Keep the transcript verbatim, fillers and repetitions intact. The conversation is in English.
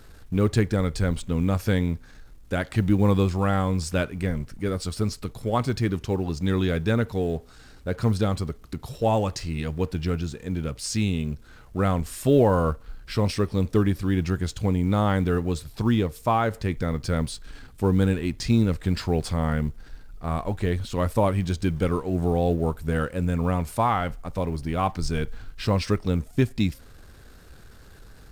no takedown attempts, no nothing. That could be one of those rounds that, again, that's a, since the quantitative total is nearly identical, that comes down to the, the quality of what the judges ended up seeing. Round four, Sean Strickland thirty-three to Dricus twenty-nine. There was three of five takedown attempts for a minute eighteen of control time. Uh, okay, so I thought he just did better overall work there. And then round five, I thought it was the opposite. Sean Strickland fifty